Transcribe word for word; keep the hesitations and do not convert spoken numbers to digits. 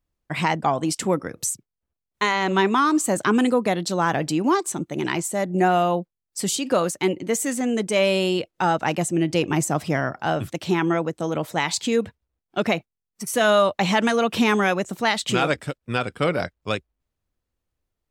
or had all these tour groups. And my mom says, I'm going to go get a gelato. Do you want something? And I said, no. So she goes, and this is in the day of, I guess I'm going to date myself here, of the camera with the little flash cube. Okay. So I had my little camera with the flash cube. Not a, not a Kodak, like.